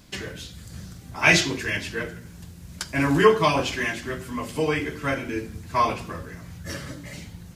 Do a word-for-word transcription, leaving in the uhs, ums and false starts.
transcripts, a high school transcript, and a real college transcript from a fully accredited college program.